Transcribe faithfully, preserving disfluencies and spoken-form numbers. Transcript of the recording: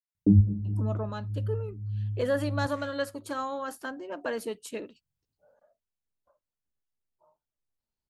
como romántica. me- Esa sí más o menos la he escuchado bastante y me pareció chévere.